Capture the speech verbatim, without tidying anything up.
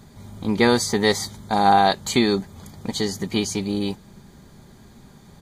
and goes to this uh, tube, which is the P C B.